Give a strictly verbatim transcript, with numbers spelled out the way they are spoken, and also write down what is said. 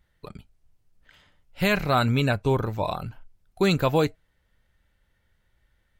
Herraan minä turvaan, kuinka voit